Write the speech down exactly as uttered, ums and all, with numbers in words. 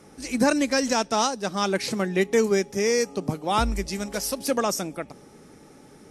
इधर निकल जाता जहां लक्ष्मण लेटे हुए थे तो भगवान के जीवन का सबसे बड़ा संकट